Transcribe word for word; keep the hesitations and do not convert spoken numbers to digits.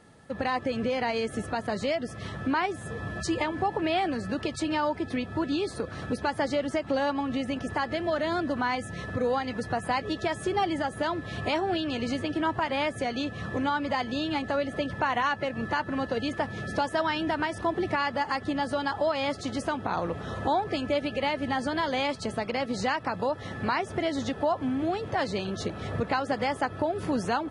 Para atender a esses passageiros, mas é um pouco menos do que tinha a Oaktree. Por isso, os passageiros reclamam, dizem que está demorando mais para o ônibus passar e que a sinalização é ruim. Eles dizem que não aparece ali o nome da linha, então eles têm que parar, perguntar para o motorista. Situação ainda mais complicada aqui na zona oeste de São Paulo. Ontem teve greve na zona leste, essa greve já acabou, mas prejudicou muita gente. Por causa dessa confusão,